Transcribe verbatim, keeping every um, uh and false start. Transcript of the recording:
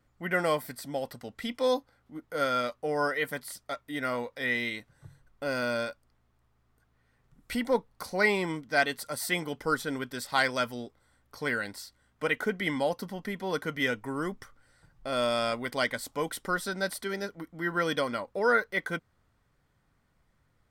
We don't know if it's multiple people, uh, or if it's, uh, you know, a, uh, people claim that it's a single person with this high level clearance, but it could be multiple people. It could be a group, uh, with like a spokesperson that's doing this. We really don't know. Or it could.